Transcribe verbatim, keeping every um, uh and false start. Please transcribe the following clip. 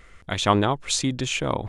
I shall now proceed to show